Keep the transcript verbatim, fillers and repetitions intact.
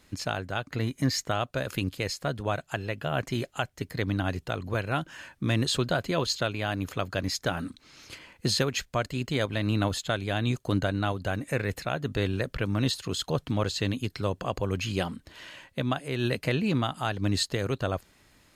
sal dak li instab f'inkjesta dwar allegati atti kriminali tal-gwerra minn soldati Awstraljani fl-Afganistan. Iż-żewġ partiti ewlenin Awstraljani kundannaw dan ir-ritratt bil-Prim Ministru Scott Morrison jitlob apoloġija. Imma il-kellima għall-Ministeru tal